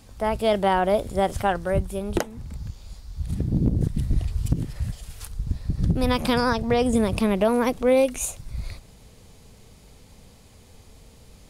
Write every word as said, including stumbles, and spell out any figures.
that good about it is that it's got a Briggs engine. I mean, I kind of like Briggs and I kind of don't like Briggs.